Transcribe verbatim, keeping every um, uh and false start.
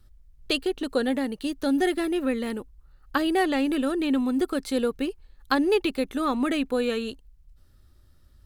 టికెట్లు కొనడానికి తొందరగానే వెళ్ళాను, అయినా లైనులో నేను ముందుకొచ్చేలోపే అన్ని టికెట్లు అమ్ముడైపోయాయి.